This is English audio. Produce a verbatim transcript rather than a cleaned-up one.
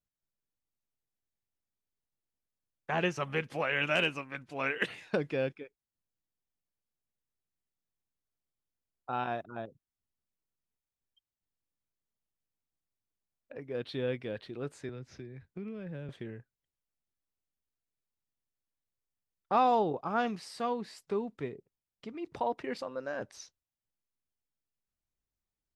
That is a mid player. That is a mid player. Okay, okay. I I I got you. I got you. Let's see. Let's see. Who do I have here? Oh, I'm so stupid. Give me Paul Pierce on the Nets.